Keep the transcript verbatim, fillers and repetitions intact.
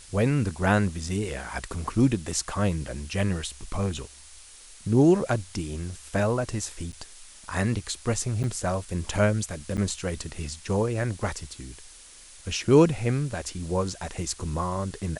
When the Grand Vizier had concluded this kind and generous proposal, Nur ad-Din fell at his feet, and expressing himself in terms that demonstrated his joy and gratitude, assured him that he was at his command in